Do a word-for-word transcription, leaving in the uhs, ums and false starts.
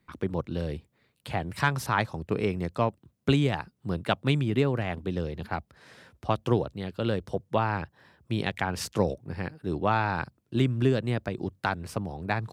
ไปหมดเลยแขนข้างซ้ายของตัวเองเนี่ยก็เปรี้ยเหมือนกับไม่มีเรี่ยวแรงไปเลยนะครับพอตรวจเนี่ยก็เลยพบว่ามีอาการสโตรกนะฮะหรือว่าลิ่มเลือดเนี่ยไปอุดตันสมองด้าน